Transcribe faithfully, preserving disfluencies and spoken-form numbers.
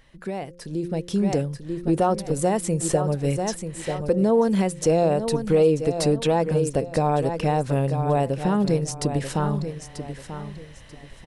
regret to leave my kingdom without possessing some of it, but no one has dared to brave the two dragons that guard the cavern where the fountain is to be found.